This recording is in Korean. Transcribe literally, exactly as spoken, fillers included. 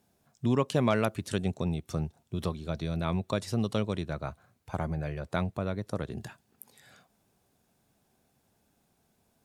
누렇게 말라 비틀어진 꽃잎은 누더기가 되어 나뭇가지에서 너덜거리다가 바람에 날려 땅바닥에 떨어진다.